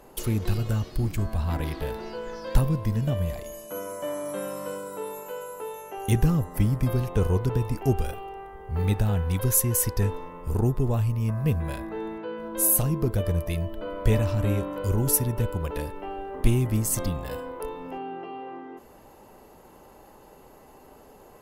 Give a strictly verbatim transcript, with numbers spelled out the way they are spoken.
ශ්‍රී දලදා පූජෝපහාරයට තව දින නවයයි. එදා වීදිවලට රොද බැදි ඔබ මෙදා නිවසේ සිට රූපවාහිනියෙන් මෙන්ම සයිබ ගගනතින් පෙරහරේ රූසිරි දැකුමට පේ වී සිටින්න.